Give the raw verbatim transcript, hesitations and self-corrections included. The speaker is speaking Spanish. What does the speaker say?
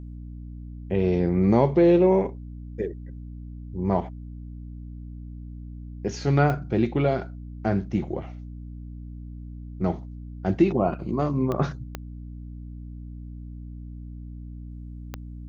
Eh, no, pero eh, no. Es una película antigua. No. Antigua. No, no.